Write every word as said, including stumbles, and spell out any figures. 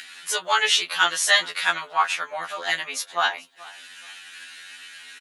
It's a wonder she condescended to come and watch her mortal enemies play.